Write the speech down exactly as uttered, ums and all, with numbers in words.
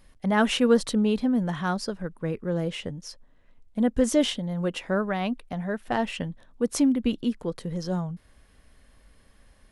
and now she was to meet him in the house of her great relations, in a position in which her rank and her fashion would seem to be equal to his own.